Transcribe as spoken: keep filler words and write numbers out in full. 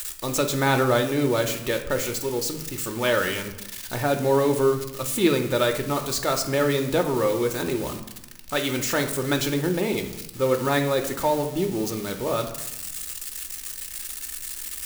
On such a matter I knew I should get precious little sympathy from Larry, and I had moreover a feeling that I could not discuss Marian Devereux with anyone. I even shrank from mentioning her name, though it rang like the call of bugles in my blood.